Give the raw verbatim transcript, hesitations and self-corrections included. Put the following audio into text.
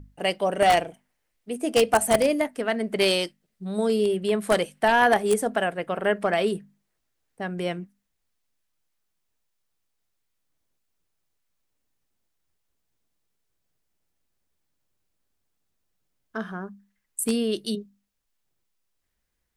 recorrer. Viste que hay pasarelas que van entre muy bien forestadas y eso para recorrer por ahí también. Ajá. Sí, y